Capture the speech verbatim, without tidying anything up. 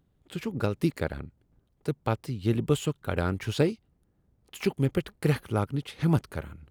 ژٕ چھکھ غلطی کران تہٕ پتہٕ ییٚلہ بہٕ سۄ کڑان چھُسے ژٕ چھکھ مےٚ پیٹھ کرٛیکھ لاگنٕچ ہمت کران۔